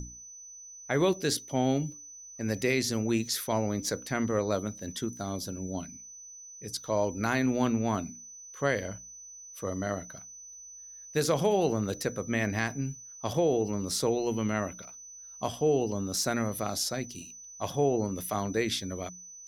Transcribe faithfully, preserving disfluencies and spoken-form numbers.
I wrote this poem in the days and weeks following September eleventh in two thousand one. It's called nine one one, Prayer for America. There's a hole in the tip of Manhattan, a hole in the soul of America, a hole in the center of our psyche, a hole in the foundation of our